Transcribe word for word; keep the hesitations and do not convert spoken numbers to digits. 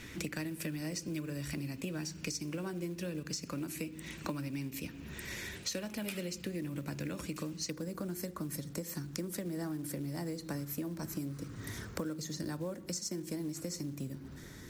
diagnosticar enfermedades neurodegenerativas que se engloban dentro de lo que se conoce como demencia. Solo a través del estudio neuropatológico se puede conocer con certeza qué enfermedad o enfermedades padecía un paciente, por lo que su labor es esencial en este sentido.